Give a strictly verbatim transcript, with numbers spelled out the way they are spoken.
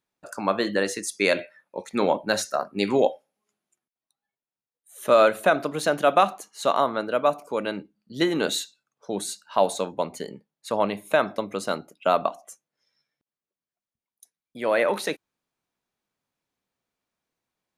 att komma vidare i sitt spel och nå nästa nivå. För femton procent rabatt så använd rabattkoden Linus hos House of Bontin, så har ni femton procent rabatt. Jag är också